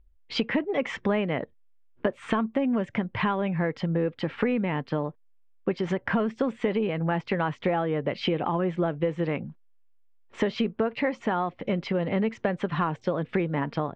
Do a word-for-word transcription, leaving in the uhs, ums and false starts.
She couldn't explain it, but something was compelling her to move to Fremantle, which is a coastal city in Western Australia that she had always loved visiting. So she booked herself into an inexpensive hostel in Fremantle